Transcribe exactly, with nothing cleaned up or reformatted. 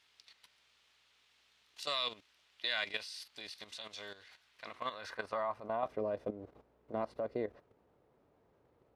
So, yeah, I guess these tombstones are kind of pointless because they're off in the afterlife and not stuck here.